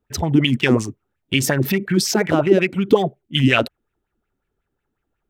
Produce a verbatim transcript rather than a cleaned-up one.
en deux mille quinze. Et ça ne fait que s'aggraver avec le temps. Il y a